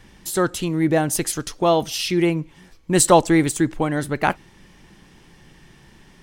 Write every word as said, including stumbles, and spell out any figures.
thirteen rebounds, six for twelve shooting. Missed all three of his three-pointers, but got